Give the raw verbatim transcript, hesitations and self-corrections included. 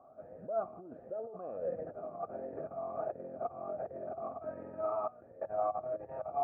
Marcos Salomé.